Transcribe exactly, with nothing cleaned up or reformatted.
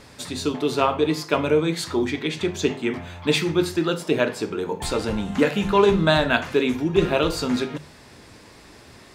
Jsou to záběry z kamerových zkoušek ještě předtím, než vůbec tyhle ty herci byli obsazený. Jakýkoliv jména, který Woody Harrelson řekne